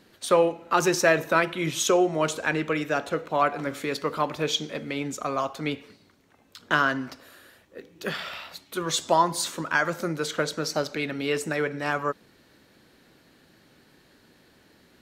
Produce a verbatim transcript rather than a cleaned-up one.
So as I said, thank you so much to anybody that took part in the Facebook competition. It means a lot to me. And the response from everything this Christmas has been amazing. I would never